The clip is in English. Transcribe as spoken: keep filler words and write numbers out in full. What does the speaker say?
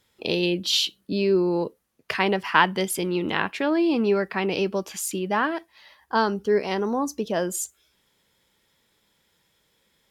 age, you kind of had this in you naturally, and you were kind of able to see that um, through animals, because